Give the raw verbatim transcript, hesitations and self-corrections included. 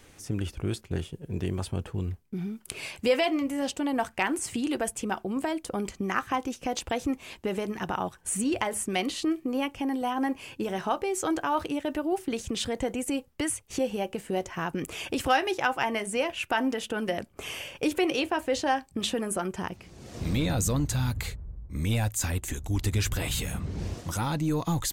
ziemlich tröstlich in dem, was wir tun. Mhm. Wir werden in dieser Stunde noch ganz viel über das Thema Umwelt und Nachhaltigkeit sprechen. Wir werden aber auch Sie als Menschen näher kennenlernen, Ihre Hobbys und auch Ihre beruflichen Schritte, die Sie bis hierher geführt haben. Ich freue mich auf eine sehr spannende Stunde. Ich bin Eva Fischer. Einen schönen Sonntag. Mehr Sonntag, mehr Zeit für gute Gespräche. Radio Augsburg.